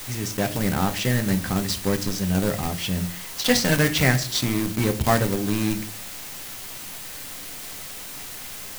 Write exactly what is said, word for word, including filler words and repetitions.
is definitely an option, and then Conga Sports is another option. It's just another chance to be a part of a league